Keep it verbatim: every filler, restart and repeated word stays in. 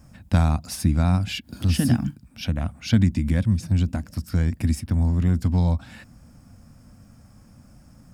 Tá sivá... Š, šedá. Šedá. Šedý tiger, myslím, že takto, kedy si tomu hovorili, to bolo